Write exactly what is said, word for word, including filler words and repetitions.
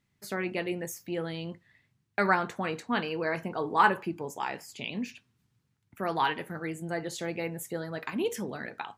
started getting this feeling around twenty twenty where I think a lot of people's lives changed for a lot of different reasons. I just started getting this feeling like I need to learn about